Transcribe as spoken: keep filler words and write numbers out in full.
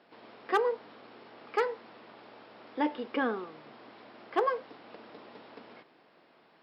Come on. Come. Lucky, come. Come on.